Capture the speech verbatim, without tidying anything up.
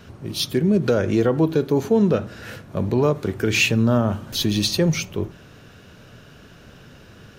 Из тюрьмы, да. И работа этого фонда была прекращена в связи с тем, что